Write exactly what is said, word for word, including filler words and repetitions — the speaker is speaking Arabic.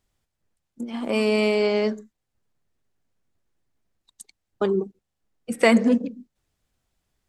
إيه... قولي. استني.